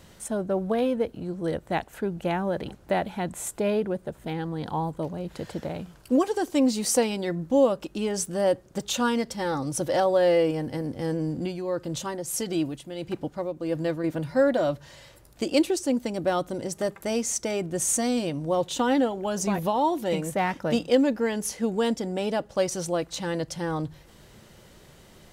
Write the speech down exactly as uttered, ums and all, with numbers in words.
So the way that you live, that frugality, that had stayed with the family all the way to today. One of the things you say in your book is that the Chinatowns of L A and, and, and New York and China City, which many people probably have never even heard of, the interesting thing about them is that they stayed the same. While China was right. evolving, exactly. the immigrants who went and made up places like Chinatown